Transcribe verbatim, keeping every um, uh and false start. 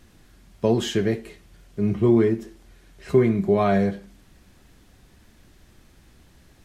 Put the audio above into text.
Bolsiefic, yng nghlwyd, llwyn gwair.